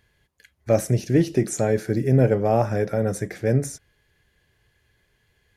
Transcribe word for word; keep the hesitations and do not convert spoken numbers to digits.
Was nicht wichtig sei für die innere Wahrheit einer Sequenz.